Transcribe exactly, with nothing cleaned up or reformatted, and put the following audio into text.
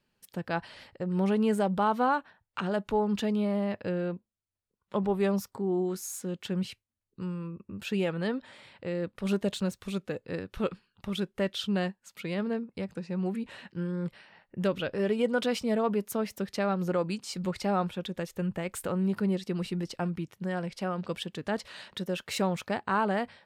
Taka może nie zabawa, ale połączenie y, obowiązku z czymś y, przyjemnym. Y, pożyteczne z pożyte, y, po, pożyteczne z przyjemnym, jak to się mówi. Y, Dobrze, jednocześnie robię coś, co chciałam zrobić, bo chciałam przeczytać ten tekst. On niekoniecznie musi być ambitny, ale chciałam go przeczytać, czy też książkę, ale